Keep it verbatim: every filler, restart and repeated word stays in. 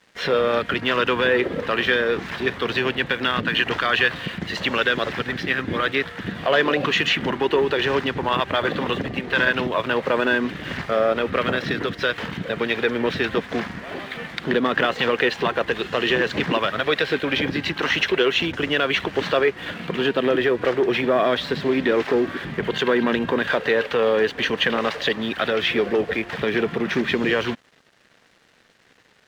Klidně ledovej, ptali, že je v torzi hodně pevná, takže dokáže si s tím ledem a tvrdým sněhem poradit, ale je malinko širší pod botou, takže hodně pomáhá právě v tom rozbitém terénu a v neupraveném, neupravené sjezdovce nebo někde mimo sjezdovku, kde má krásně velký stlak a ta lyže hezky plave. A nebojte se tu lyži vzít si trošičku delší, klidně na výšku postavy, protože tahle lyže opravdu ožívá až se svojí délkou. Je potřeba ji malinko nechat jet, je spíš určená na střední a delší oblouky, takže doporučuji všem lyžařům.